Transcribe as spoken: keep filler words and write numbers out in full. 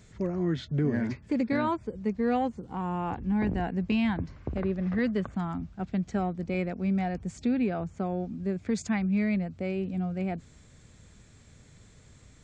four hours doing. Yeah. See, the girls, yeah. the girls, uh, nor the the band had even heard this song up until the day that we met at the studio. So the first time hearing it, they, you know, they had